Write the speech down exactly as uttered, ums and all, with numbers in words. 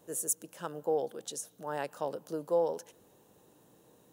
This has become gold, which is why I call it blue gold.